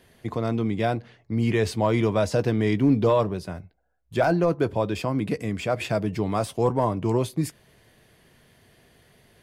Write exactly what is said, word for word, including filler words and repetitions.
میکنند و میگن میر اسماعیل و وسط میدون دار بزن. جلاد به پادشاه میگه امشب شب جمعه است قربان، درست نیست